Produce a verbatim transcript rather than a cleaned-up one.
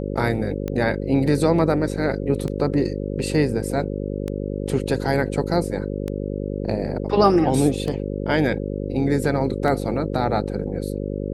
Aynen. Yani İngilizce olmadan mesela YouTube'da bir bir şey izlesen, Türkçe kaynak çok az ya. Ee, onun Bulamıyorsun. şey aynen, İngilizcen olduktan sonra daha rahat öğreniyorsun.